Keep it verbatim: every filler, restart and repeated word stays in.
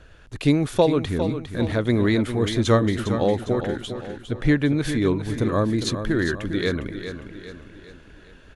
The king followed him, and having reinforced his army from all quarters, appeared in the field with an army superior to the enemy.